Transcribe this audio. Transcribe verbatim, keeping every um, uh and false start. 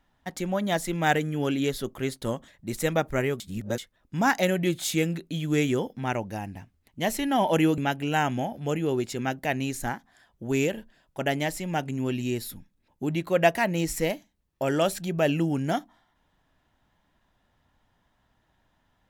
Atimo nyasi mar nyuol Yesu Kristo Disemba prariyo gi abich. Ma en odiechieng yweyo mar oganda. Nyasino oriwo mag lamo moriwo weche mag kanisa, wer, koda nyasi mag nyuol Yesu. Udi koda kanise olos gi balun